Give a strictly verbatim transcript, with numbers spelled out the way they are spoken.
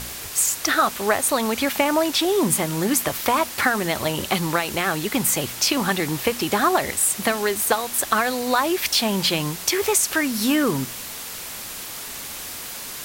Stop wrestling with your family jeans and lose the fat permanently. And right now, you can save two hundred fifty dollars. The results are life-changing. Do this for you.